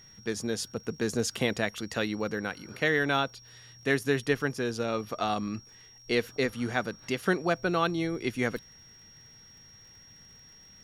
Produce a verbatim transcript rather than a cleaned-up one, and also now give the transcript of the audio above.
business, but the business can't actually tell you whether or not you can carry or not. There's there's differences of um, if if you have a different weapon on you, if you have a